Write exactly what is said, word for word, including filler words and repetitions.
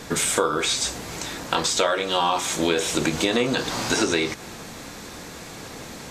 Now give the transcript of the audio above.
First, I'm starting off with the beginning. This is a